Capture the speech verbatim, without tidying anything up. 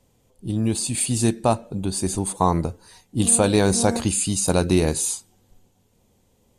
Il ne suffisait pas de ces offrandes, il fallait un sacrifice à la déesse.